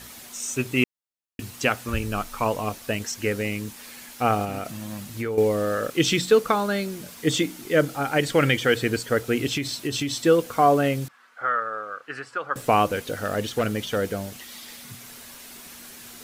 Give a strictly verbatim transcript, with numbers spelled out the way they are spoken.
Cynthia definitely not call off Thanksgiving. Uh, mm-hmm. Your is she still calling? Is she? Um, I just want to make sure I say this correctly. Is she? Is she still calling her? Is it still her father to her? I just want to make sure I don't.